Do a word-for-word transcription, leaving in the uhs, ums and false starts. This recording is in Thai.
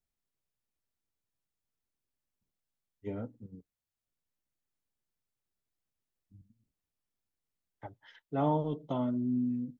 เยอะอืมครับแล้วตอน